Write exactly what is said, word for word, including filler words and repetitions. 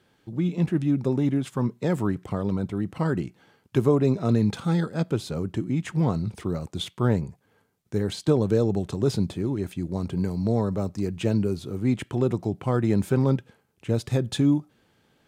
We interviewed the leaders from every parliamentary party, devoting an entire episode to each one throughout the spring. They're still available to listen to if you want to know more about the agendas of each political party in Finland. Just head to